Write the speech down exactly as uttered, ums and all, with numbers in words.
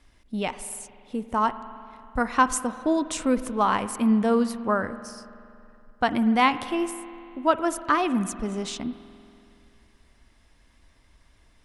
Yes, he thought, perhaps the whole truth lies in those words. But in that case, what was Ivan's position?